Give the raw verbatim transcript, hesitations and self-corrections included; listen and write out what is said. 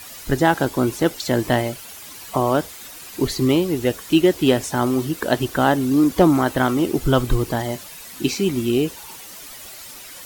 प्रजा का कॉन्सेप्ट चलता है और उसमें व्यक्तिगत या सामूहिक अधिकार न्यूनतम मात्रा में उपलब्ध होता है। इसीलिए